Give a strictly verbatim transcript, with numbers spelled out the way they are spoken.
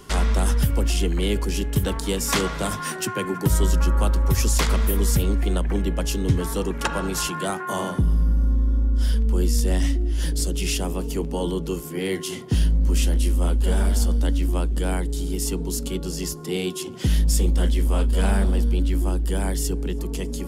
Ah, tá, pode gemer, que hoje tudo aqui é seu, tá? Te pego gostoso de quatro, puxo seu cabelo sem empina a bunda e bate no meu zoro que é pra me instigar, ó. Pois é, só de chava que eu bolo do verde. Puxa devagar, solta devagar, que esse eu busquei dos stage. Senta devagar, mas bem devagar, seu preto quer que